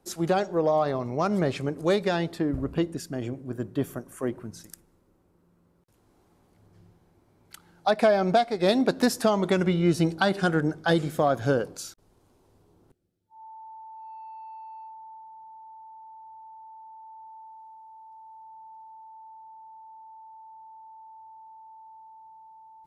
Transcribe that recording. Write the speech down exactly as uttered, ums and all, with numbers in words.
So we don't rely on one measurement. We're going to repeat this measurement with a different frequency. Okay, I'm back again, but this time we're going to be using eight hundred eighty-five hertz.